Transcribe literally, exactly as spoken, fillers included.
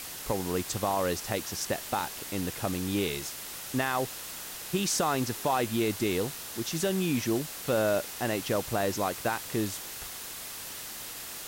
probably Tavares takes a step back in the coming years. Now, he signs a five-year deal, which is unusual for N H L players like that, because